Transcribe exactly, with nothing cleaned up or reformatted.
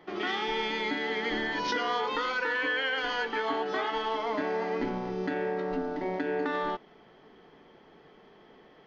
Need somebody in your bone.